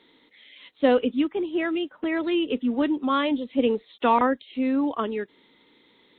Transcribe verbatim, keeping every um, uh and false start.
So if you can hear me clearly, if you wouldn't mind just hitting star two on your